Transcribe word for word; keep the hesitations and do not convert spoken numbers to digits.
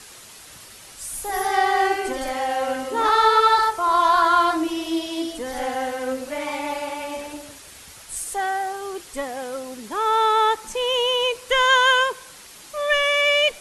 So do la fa mi do re. So do la